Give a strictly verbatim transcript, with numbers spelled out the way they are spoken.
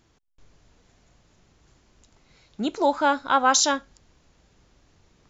неплохо а ваша